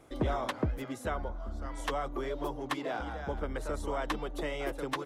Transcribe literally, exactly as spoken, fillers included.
Yo, Bibi Samo, Swagwe, Mohubida, Mopa Messa, so I did my chain at the